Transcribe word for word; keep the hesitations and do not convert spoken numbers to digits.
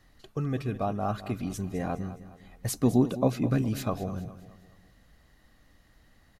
unmittelbar nachgewiesen werden, es beruht auf Überlieferungen.